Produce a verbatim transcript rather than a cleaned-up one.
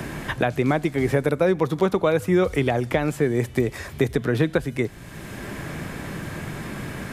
la temática que se ha tratado y, por supuesto, cuál ha sido el alcance de este, de este proyecto. Así que